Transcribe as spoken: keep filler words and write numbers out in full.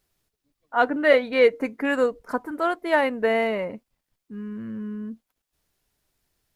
아, 근데 이게 되- 그래도 같은 또르띠아인데, 음,